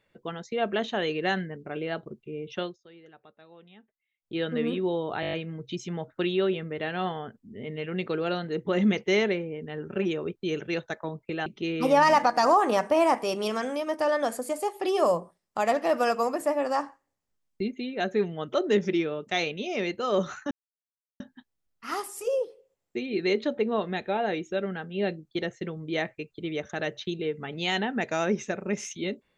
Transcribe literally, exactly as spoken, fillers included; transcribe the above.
Conocí la playa de grande en realidad, porque yo soy de la Patagonia y donde Ujú. vivo hay, hay muchísimo frío y en verano en el único lugar donde te puedes meter es en el río, ¿viste? Y el río está congelado. Así que Allá va la mm, Patagonia, espérate, mi hermano un día me está hablando de eso, si hace frío. Ahora que me lo pongo a pensar es verdad. sí, sí, hace un montón de frío, cae nieve, todo. Ah, sí. Sí, de hecho tengo, me acaba de avisar una amiga que quiere hacer un viaje, quiere viajar a Chile mañana, me acaba de avisar recién.